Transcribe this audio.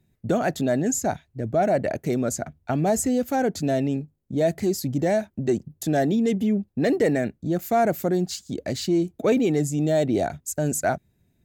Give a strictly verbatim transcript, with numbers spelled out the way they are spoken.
don a tunaninsa dabara da aka yi masa, amma sai ya fara tunanin ya kai su gida da tunani na biyu, nan da nan ya fara farin ciki ashe ƙwai ne na zinariya tsantsa.